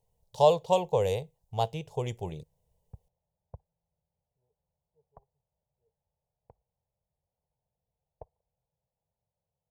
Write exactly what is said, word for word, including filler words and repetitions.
থল থল কৰে মাটিত সৰি পৰিল।